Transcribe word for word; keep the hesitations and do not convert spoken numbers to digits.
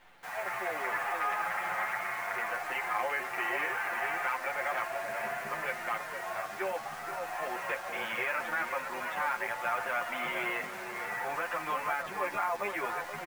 นี่จะสีขาวเป็นสีดำแล้วนะครับน้ำเงินดำโยกโอ้เจ็ดหนีรัชนาบำรุงชาตินะครับแล้วจะมีวงเล็บจำนวนมาช่วยก็เอาไม่อยู่ครับ